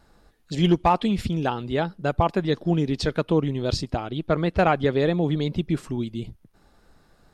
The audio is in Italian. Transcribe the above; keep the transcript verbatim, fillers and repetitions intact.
Sviluppato in Finlandia, da parte di alcuni ricercatori universitari permetterà di avere movimenti più fluidi.